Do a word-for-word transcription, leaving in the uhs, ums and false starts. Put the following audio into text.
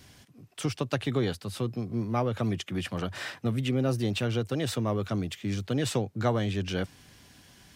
cóż to takiego jest? To są małe kamyczki być może. No widzimy na zdjęciach, że to nie są małe kamyczki, że to nie są gałęzie drzew.